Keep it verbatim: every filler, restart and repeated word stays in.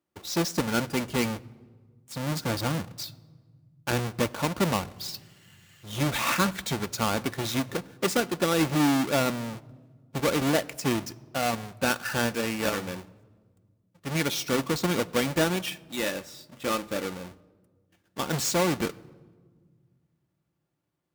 system, and I'm thinking, some of these guys aren't. And they're compromised. You have to retire because you got... It's like the guy who, um, who got elected um, that had a... Um, Fetterman. Didn't he have a stroke or something, or brain damage? Yes, John Fetterman. I'm sorry, but